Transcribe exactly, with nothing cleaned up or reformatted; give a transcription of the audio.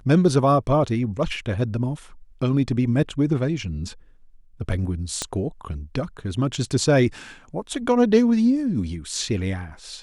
Members of our party rush to head them off, only to be met with evasions. The penguins squawk and duck as much as to say, "What's it got to do with you, you silly ass?"